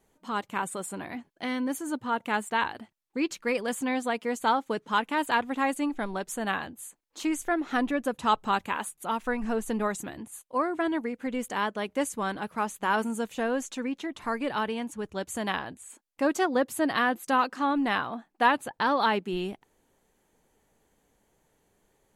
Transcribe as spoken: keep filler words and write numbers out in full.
podcast listener, and this is a podcast ad. Reach great listeners like yourself with podcast advertising from Libsyn Ads. Choose from hundreds of top podcasts offering host endorsements, or run a reproduced ad like this one across thousands of shows to reach your target audience with Libsyn Ads. Go to libsyn ads dot com now. That's L I B